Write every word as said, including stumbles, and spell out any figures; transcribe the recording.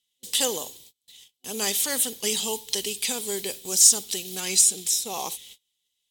pillow, and I fervently hoped that he covered it with something nice and soft.